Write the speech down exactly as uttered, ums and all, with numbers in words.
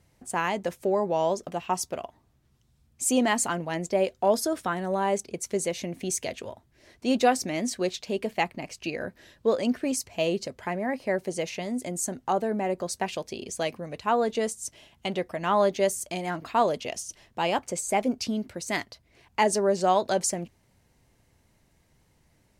outside the four walls of the hospital. C M S on Wednesday also finalized its physician fee schedule. The adjustments, which take effect next year, will increase pay to primary care physicians and some other medical specialties like rheumatologists, endocrinologists, and oncologists by up to seventeen percent as a result of some